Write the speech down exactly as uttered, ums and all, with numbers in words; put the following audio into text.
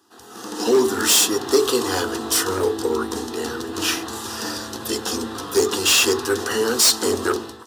Oh, their shit, they can have internal organ damage. They can, they can shit their pants and their